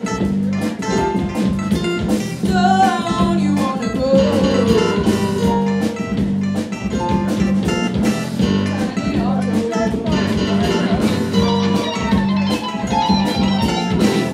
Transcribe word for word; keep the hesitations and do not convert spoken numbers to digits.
Don't you wanna go?